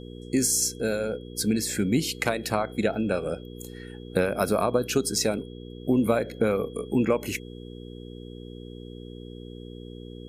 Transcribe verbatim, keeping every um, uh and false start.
ist äh, zumindest für mich kein Tag wie der andere. Äh, also Arbeitsschutz ist ja ein unweit, äh, unglaublich